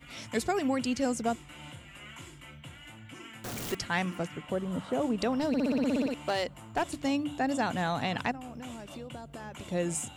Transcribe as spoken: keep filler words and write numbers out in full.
There's probably more details about the time of us recording the show. We don't know, but that's a thing that is out now, and I don't know how I feel about that because